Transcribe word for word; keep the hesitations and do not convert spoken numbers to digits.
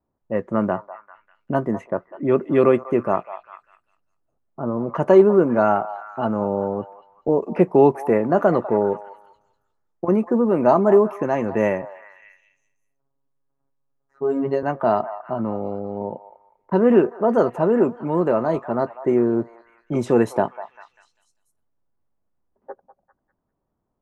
えっと、なんだ、なんていうんですか、よ鎧っていうか、あの、硬い部分が、あの、お結構多くて、中のこう、お肉部分があんまり大きくないので、そういう意味でなんか、あの、食べる、わざわざ食べるものではないかなっていう印象でした。